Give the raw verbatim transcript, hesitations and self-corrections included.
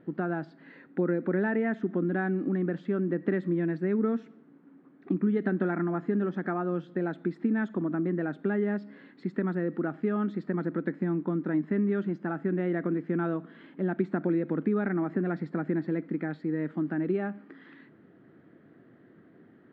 ejecutadas por, por el área supondrán una inversión de tres millones de euros. Incluye tanto la renovación de los acabados de las piscinas como también de las playas, sistemas de depuración, sistemas de protección contra incendios, instalación de aire acondicionado en la pista polideportiva, renovación de las instalaciones eléctricas y de fontanería.